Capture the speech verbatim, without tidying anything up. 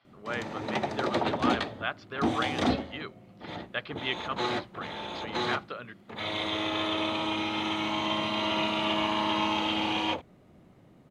way, but maybe they're unreliable. That's their brand to you. That can be a company's brand. So you have to under...